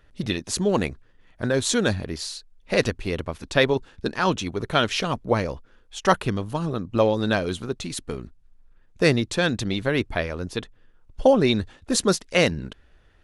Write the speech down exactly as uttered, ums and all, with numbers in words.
He did it this morning, and no sooner had his head appeared above the table than Algy, with a kind of sharp wail, struck him a violent blow on the nose with a teaspoon. Then he turned to me very pale and said, "Pauline, this must end."